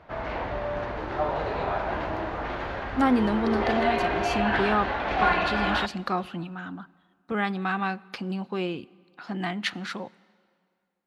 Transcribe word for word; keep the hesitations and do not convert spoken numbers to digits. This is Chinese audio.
那你能不能跟他讲，先不要把这件事情告诉你妈妈，不然你妈妈肯定会很难承受。